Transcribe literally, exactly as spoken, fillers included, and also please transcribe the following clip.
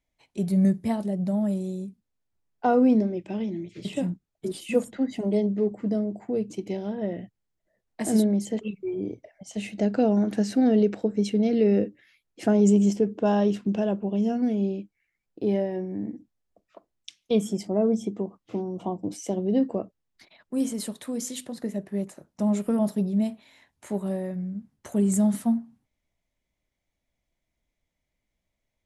et de me perdre là-dedans et, Ah oui, non, mais pareil, non, mais c'est et sûr. tu, et Et tu dis, surtout si on gagne beaucoup d'un coup, et cetera euh, ah, Ah c'est non, sûr. mais ça, je suis, mais ça, je suis d'accord, hein. De toute façon, euh, les professionnels, euh, enfin, ils n'existent pas, ils sont pas là pour rien. Et, et, euh, et s'ils sont là, oui, c'est pour qu'on enfin, qu'on se serve d'eux, quoi. Oui, c'est surtout aussi, je pense que ça peut être dangereux, entre guillemets, pour, euh, pour les enfants.